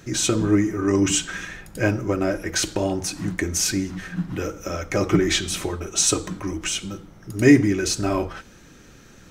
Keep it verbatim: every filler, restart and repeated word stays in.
summary rows, and when I expand you can see the uh, calculations for the subgroups. Maybe let's now